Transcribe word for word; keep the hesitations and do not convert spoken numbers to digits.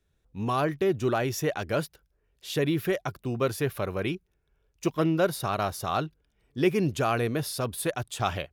مالٹے جولائی سے اگست، شریفے اکتوبر سے فروری، چقندر سارا سال، لیکن جاڑے میں سب سے اچھا ہے۔